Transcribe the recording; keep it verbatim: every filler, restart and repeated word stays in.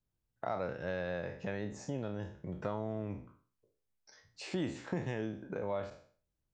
Cara, é que é medicina, né? Então, difícil, eu acho.